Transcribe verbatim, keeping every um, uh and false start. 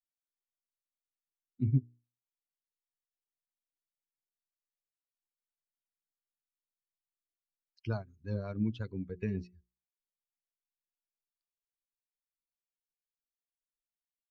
Ujú. Claro, debe haber mucha competencia.